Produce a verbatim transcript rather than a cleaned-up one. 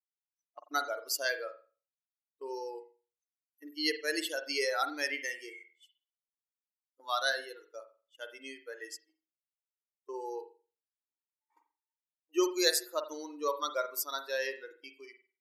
अपना घर बसाएगा। तो इनकी ये पहली शादी है, अनमैरिड है, ये कुंवारा है ये लड़का, शादी नहीं हुई पहले इसकी। तो जो कोई ऐसी खातून जो अपना घर बसाना चाहे, लड़की कोई